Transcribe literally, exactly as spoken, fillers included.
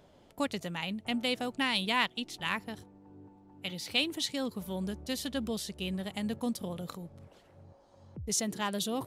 op korte termijn en bleef ook na een jaar iets lager. Er is geen verschil gevonden tussen de Bosse kinderen en de controlegroep. De centrale zorg